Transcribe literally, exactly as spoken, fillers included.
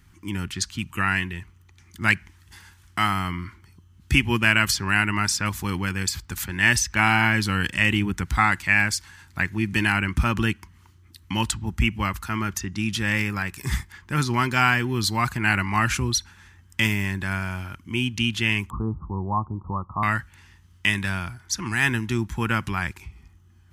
you know, just keep grinding. Like, um, people that I've surrounded myself with, whether it's the Finesse guys or Eddie with the podcast, like we've been out in public. Multiple people have come up to D J. Like there was one guy who was walking out of Marshall's, and uh, me, D J, and Chris were walking to our car, and uh, some random dude pulled up like,